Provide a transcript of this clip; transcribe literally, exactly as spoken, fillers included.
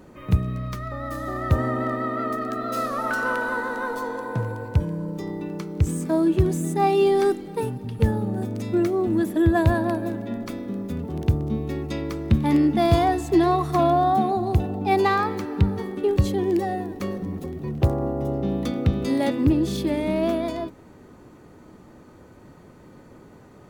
So you say you think you're through with love, and there's no hope in our future love. Let me share